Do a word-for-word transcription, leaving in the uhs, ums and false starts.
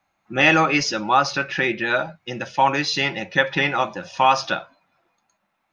Melo is a master trader in the Foundation and captain of the Faster.